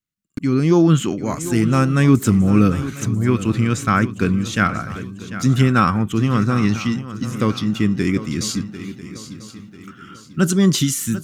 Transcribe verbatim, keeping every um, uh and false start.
有人又问说，哇塞，那那又怎么了？怎么又昨天又杀一根下来？今天啊，然后昨天晚上延续一直到今天的一个跌势。那这边其实